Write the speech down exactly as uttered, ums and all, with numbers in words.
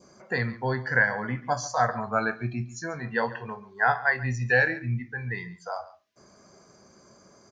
Nel frattempo i creoli passarono dalle petizioni di autonomia ai desideri di indipendenza.